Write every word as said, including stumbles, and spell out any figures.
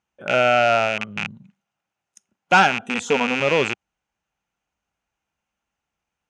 eh, tanti, insomma, numerosi